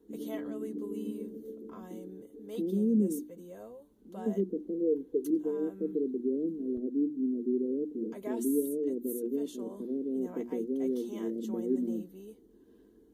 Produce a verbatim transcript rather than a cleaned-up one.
I can't really believe I'm making this video, but um, I guess it's official. You know, I, I, I can't join the Navy.